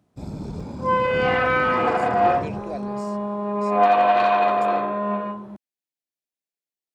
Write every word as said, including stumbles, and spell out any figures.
virtuales.